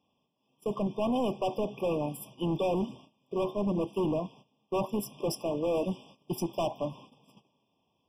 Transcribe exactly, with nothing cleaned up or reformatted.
Se compone de cuatro pruebas: indol, rojo de metilo, rojis proscawer y citrato.